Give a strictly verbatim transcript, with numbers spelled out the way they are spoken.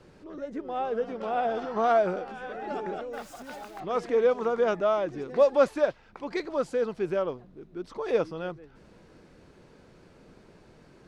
É demais, é demais, é demais. Nós queremos a verdade. Você, por que que vocês não fizeram? Eu desconheço, né?